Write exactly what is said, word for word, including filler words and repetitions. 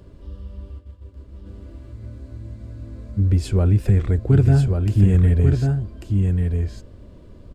Visualiza y recuerda, Visualiza quién, y recuerda eres. quién eres.